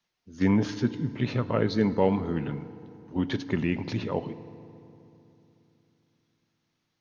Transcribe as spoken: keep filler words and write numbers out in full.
Sie nistet üblicherweise in Baumhöhlen, brütet gelegentlich auch